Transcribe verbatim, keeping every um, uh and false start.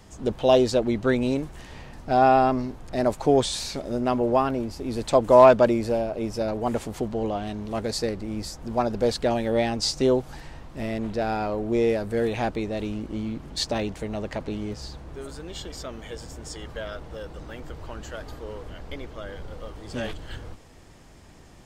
the players that we bring in. Um, and of course, the number one, he's, he's a top guy, but he's a, he's a wonderful footballer. And like I said, he's one of the best going around still. And uh, we're very happy that he, he stayed for another couple of years. There was initially some hesitancy about the, the length of contract for any player of his yeah. age.